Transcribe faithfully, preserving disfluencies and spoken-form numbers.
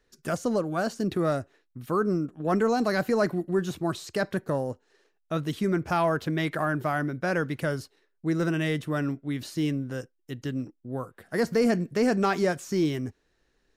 desolate West into a verdant wonderland. Like, I feel like we're just more skeptical of the human power to make our environment better because we live in an age when we've seen that it didn't work. I guess they had they had not yet seen